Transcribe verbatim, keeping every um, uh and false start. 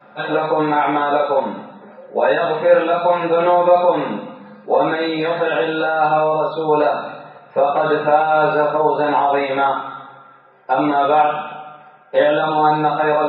لكم أعمالكم ويغفر لكم ذنوبكم ومن يطع الله ورسوله فقد فاز فوزا عظيما. أما بعد، اعلموا أن خير